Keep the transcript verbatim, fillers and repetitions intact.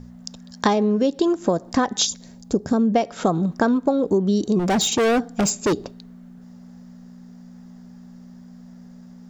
I am waiting for Taj to come back from Kampong Ubi Industrial Estate.